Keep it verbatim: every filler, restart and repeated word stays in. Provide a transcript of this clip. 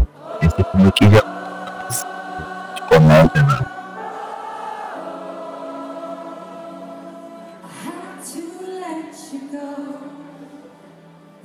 Este como que já comédia, né?